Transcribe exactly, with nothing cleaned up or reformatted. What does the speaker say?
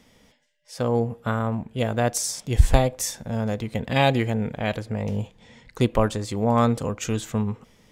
So um, yeah, that's the effect uh, that you can add. You can add as many clip arts as you want, or choose from